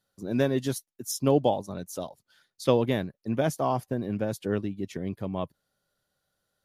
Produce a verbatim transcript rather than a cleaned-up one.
And then it just, it snowballs on itself. So again, invest often, invest early, get your income up.